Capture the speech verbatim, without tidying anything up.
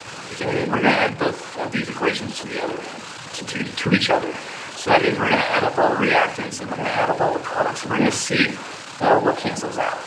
of these equations to be able to do to each other. So if we're going to add up all the reactants and we're going to add up all the products, we're going to see uh, what cancels out.